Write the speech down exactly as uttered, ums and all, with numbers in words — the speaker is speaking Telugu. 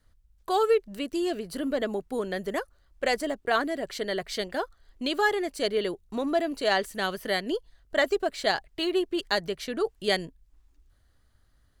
కోవిడ్ ద్వితీయ విజృంభణ ముప్పు ఉన్నందున ప్రజల ప్రాణ రక్షణ లక్ష్యంగా నివారణ చర్యలు ముమ్మరం చేయాల్సిన అవసరాన్ని ప్రతిపక్ష టిడిపి అధ్యక్షుడు ఎన్.